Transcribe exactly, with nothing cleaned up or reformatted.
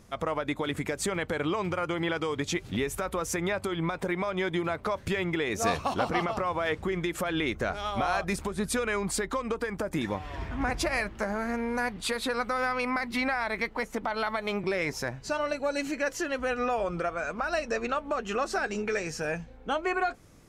A prova di qualificazione per Londra duemiladodici gli è stato assegnato il matrimonio di una coppia inglese. No. La prima prova è quindi fallita, no. ma ha a disposizione un secondo tentativo. Ma certo, mannaggia, ce la dovevamo immaginare che questi parlavano inglese. Sono le qualificazioni per Londra, ma lei Davino Boggi lo sa l'inglese? Non vi preoccupate.